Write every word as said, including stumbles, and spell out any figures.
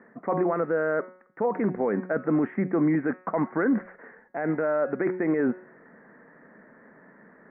probably one of the talking points at the Mushito Music Conference. And uh, the big thing is